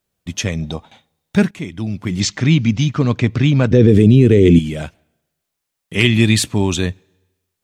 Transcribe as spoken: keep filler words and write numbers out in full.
dicendo: «Perché dunque gli scribi dicono che prima deve venire Elia?» Egli rispose: